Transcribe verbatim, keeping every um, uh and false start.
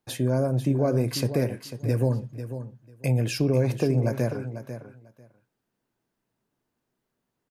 la ciudad antigua de Exeter, Devon, en el suroeste de Inglaterra.